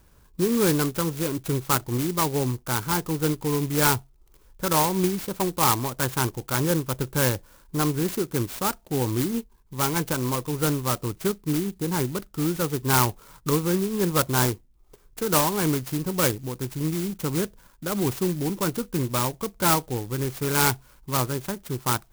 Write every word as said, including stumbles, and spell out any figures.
Những người nằm trong diện trừng phạt của Mỹ bao gồm cả hai công dân Colombia. Theo đó, Mỹ sẽ phong tỏa mọi tài sản của cá nhân và thực thể nằm dưới sự kiểm soát của Mỹ và ngăn chặn mọi công dân và tổ chức Mỹ tiến hành bất cứ giao dịch nào đối với những nhân vật này. Trước đó, ngày mười chín tháng bảy, Bộ Tài chính Mỹ cho biết đã bổ sung bốn quan chức tình báo cấp cao của Venezuela vào danh sách trừng phạt